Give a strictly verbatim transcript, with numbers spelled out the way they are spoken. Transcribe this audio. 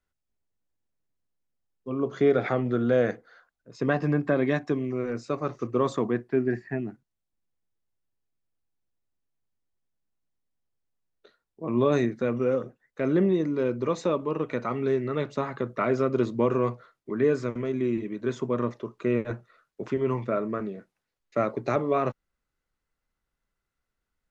كله بخير الحمد لله. سمعت ان انت رجعت من السفر في الدراسة وبقيت تدرس هنا. والله طب كلمني، الدراسة بره كانت عاملة ايه؟ ان انا بصراحة كنت عايز ادرس بره، وليا زمايلي بيدرسوا بره في تركيا، وفي منهم في المانيا، فكنت حابب اعرف.